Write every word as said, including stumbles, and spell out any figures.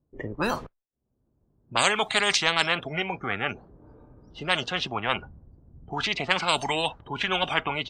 되고요. 마을 목회를 지향하는 독립문교회는 지난 이천십오 년 도시재생사업으로 도시농업 활동이